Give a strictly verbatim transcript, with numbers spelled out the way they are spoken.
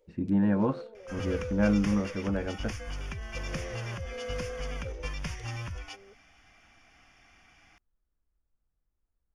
Si tiene voz, porque al final uno se pone a cantar.